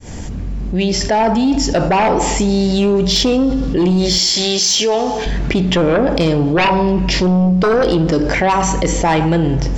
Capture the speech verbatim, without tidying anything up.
We studied about Xi Yuqing, Li Shixiong, Peter, and Wang Chunde in the class assignment.